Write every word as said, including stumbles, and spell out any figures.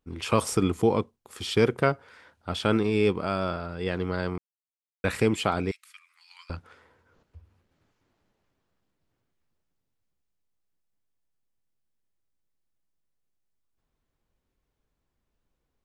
الشخص اللي فوقك في الشركة، عشان ايه يبقى يعني ما يرخمش عليك في الموضوع ده.